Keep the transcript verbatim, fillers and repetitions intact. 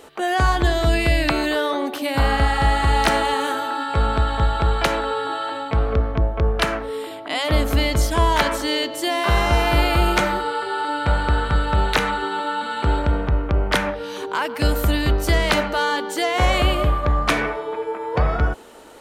but I know you don't care. And if it's hard today, I go through day by day.